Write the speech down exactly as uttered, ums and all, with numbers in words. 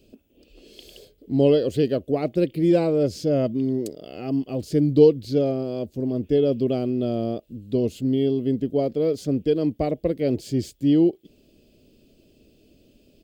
Molt bé, o sigui que quatre cridades eh, amb el cent dotze a Formentera durant eh, dos mil vint-i-quatre s'entén en part perquè en Sisttiu